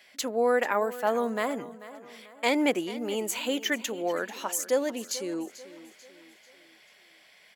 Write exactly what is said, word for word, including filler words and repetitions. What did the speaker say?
toward our fellow men. Enmity means hatred toward, hostility to,